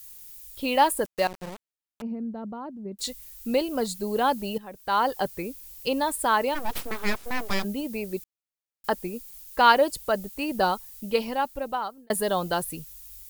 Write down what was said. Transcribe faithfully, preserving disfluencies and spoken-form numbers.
ਖੇੜਾ ਸੱਤਿਆਗ੍ਰਹਿ, ਅਹਿਮਦਾਬਾਦ ਵਿੱਚ ਮਿਲ ਮਜ਼ਦੂਰਾਂ ਦੀ ਹੜਤਾਲ ਅਤੇ ਇਨ੍ਹਾਂ ਸਾਰਿਆਂ ਵਿੱਚ ਮਹਾਤਮਾ ਗਾਂਧੀ ਦੇ ਵਿਚਾਰਾਂ ਅਤੇ ਕਾਰਜ ਪੱਧਤੀ ਦਾ ਗਹਿਰਾ ਪ੍ਰਭਾਵ ਨਜ਼ਰ ਆਉਂਦਾ ਸੀ।